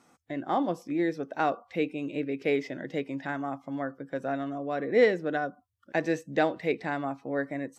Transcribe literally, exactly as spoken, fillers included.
in almost years without taking a vacation or taking time off from work, because I don't know what it is, but I I just don't take time off of work, and it's